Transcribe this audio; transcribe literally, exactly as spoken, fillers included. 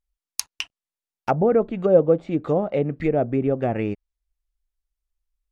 Aboro kigoyo gochiko en piero abiriyo gariyo.